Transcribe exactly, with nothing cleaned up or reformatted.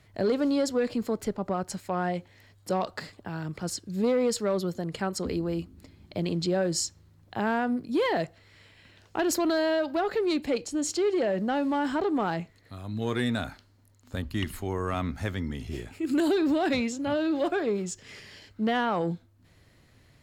eleven years working for Te Papa Ata Whai, D O C, um, plus various roles within Council Iwi and N G Os. Um, yeah, I just want to welcome you, Pete, to the studio. Nau mai haramai. Uh, Morena, thank you for um, having me here. No worries, no worries. Now,